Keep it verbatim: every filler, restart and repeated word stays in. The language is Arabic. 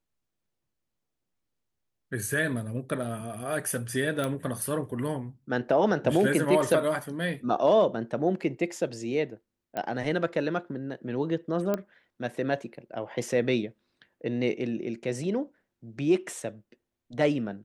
ازاي؟ ما انا ممكن أ- اكسب زياده، ممكن اخسرهم كلهم. ما انت اه ما انت مش ممكن لازم هو الفرق تكسب. واحد في المية. ما اه ما انت ممكن تكسب زيادة. انا هنا بكلمك من من وجهة نظر ماثيماتيكال او حسابية، ان ال الكازينو بيكسب دايما.